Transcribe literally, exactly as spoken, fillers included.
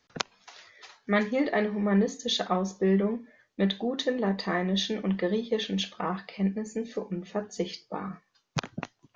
Man hielt eine humanistische Ausbildung mit guten lateinischen und griechischen Sprachkenntnissen für unverzichtbar.